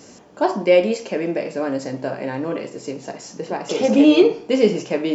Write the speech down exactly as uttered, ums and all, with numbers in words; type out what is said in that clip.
cause daddy's cabin bag is the one in the center and I know that it's the same size that's why I say it's cabin this is his cabin